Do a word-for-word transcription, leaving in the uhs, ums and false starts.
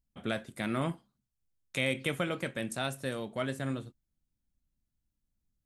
plática, ¿no? ¿Qué, qué fue lo que pensaste o cuáles eran los...